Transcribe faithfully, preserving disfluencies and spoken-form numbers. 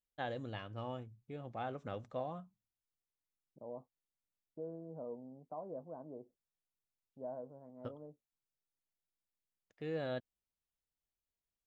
ra để mình làm thôi chứ không phải là lúc nào cũng có. Ủa, chứ thường tối giờ không làm gì? Giờ thường hàng ngày luôn đi. Cứ ờ,